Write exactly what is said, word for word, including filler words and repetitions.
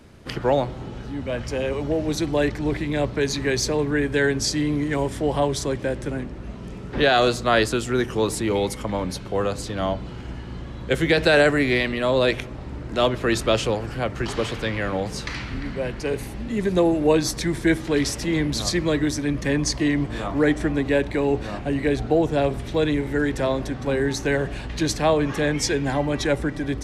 Keep rolling. You bet. Uh, what was it like looking up as you guys celebrated there and seeing, you know, a full house like that tonight? Yeah, it was nice. It was really cool to see Olds come out and support us, you know. If we get that every game, you know, like, that'll be pretty special. We have a pretty special thing here in Olds. You bet. Uh, even though it was two fifth-place teams, yeah. It seemed like it was an intense game yeah. right from the get-go. Yeah. Uh, you guys both have plenty of very talented players there. Just how intense and how much effort did it